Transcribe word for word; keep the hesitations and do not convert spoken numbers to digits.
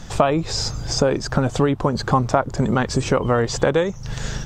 face, so it's kind of three points of contact and it makes the shot very steady.